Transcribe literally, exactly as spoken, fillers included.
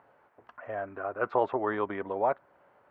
And uh, that's also where you'll be able to watch